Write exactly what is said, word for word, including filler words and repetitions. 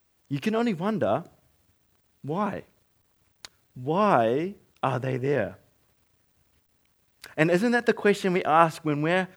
You can only wonder, why? Why are they there? And isn't that the question we ask when we're